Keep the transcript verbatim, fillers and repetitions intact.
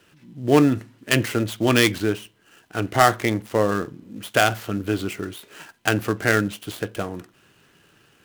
one entrance, one exit, and parking for staff and visitors, and for parents to sit down.